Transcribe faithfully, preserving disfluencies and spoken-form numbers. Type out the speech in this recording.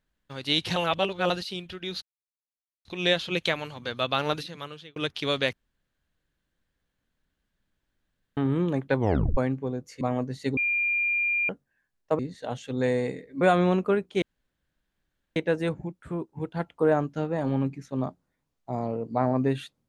হয় যে এই খেলা আবার বাংলাদেশে ইন্ট্রোডিউস করলে আসলে কেমন হবে, বা বাংলাদেশের মানুষ এগুলো কিভাবে এক- হুম, একটা পয়েন্ট বলেছি বাংলাদেশে এগুলো। তবে আসলে ভাই আমি মনে করি কি এটা যে হুট হু- হুটহাট করে আনতে হবে এমনও কিছু না। আর বাংলাদেশ